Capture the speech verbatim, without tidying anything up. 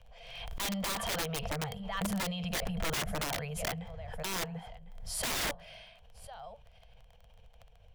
And that's how they make their money. That's so they need to get people there for that reason. Um, so